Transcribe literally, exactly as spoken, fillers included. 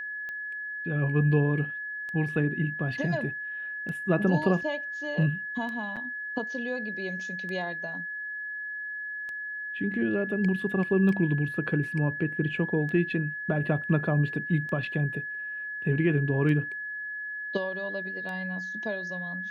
Cevabın doğru. Bursa'ydı ilk Değil mi? başkenti. E, Zaten o Bu taraf. Hı. fakti hı hı, hatırlıyor gibiyim çünkü bir yerden. Çünkü zaten Bursa taraflarında kuruldu. Bursa Kalesi muhabbetleri çok olduğu için belki aklına kalmıştır ilk başkenti. Tebrik ederim, doğruydu. Doğru olabilir aynen. Süper o zaman.